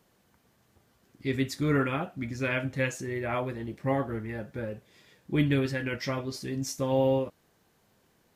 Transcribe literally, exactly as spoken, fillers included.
if it's good or not, because I haven't tested it out with any program yet, but Windows had no troubles to install.